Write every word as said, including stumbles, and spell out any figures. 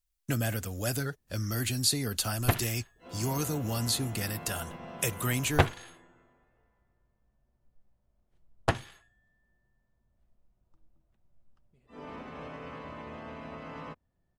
No matter the weather, emergency, or time of day, you're the ones who get it done. At Grainger,